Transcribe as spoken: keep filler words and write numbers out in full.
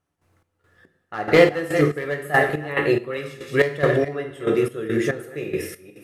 Uh, their this to prevent sacking and encourage greater movement through the solution space.